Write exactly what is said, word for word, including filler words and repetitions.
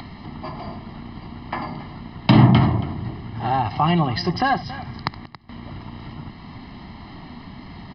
Ah, finally, success!